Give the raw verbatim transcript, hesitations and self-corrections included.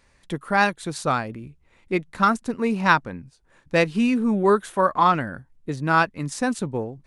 aristocratic society, it constantly happens that he who works for honor is not insensible